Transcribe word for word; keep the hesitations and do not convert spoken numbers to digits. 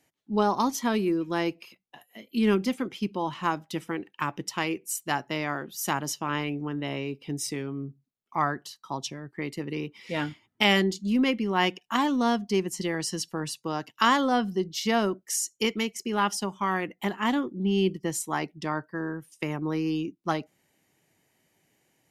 Well, I'll tell you, like, you know, different people have different appetites that they are satisfying when they consume art, culture, creativity. Yeah. And you may be like, I love David Sedaris' first book. I love the jokes. It makes me laugh so hard. And I don't need this like darker family, like